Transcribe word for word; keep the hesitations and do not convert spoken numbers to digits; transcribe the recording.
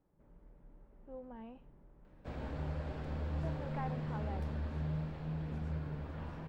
รู้ไหมเรื่องนี้กลายเป็นข่าวใหญ่